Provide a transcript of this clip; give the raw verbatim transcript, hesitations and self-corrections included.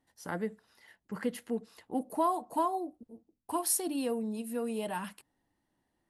sabe? Porque, tipo, o qual, qual, qual seria o nível hierárquico